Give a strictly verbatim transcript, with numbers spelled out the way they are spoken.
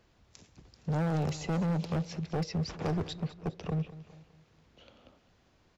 новая серия двадцать восемь сказочный патруль.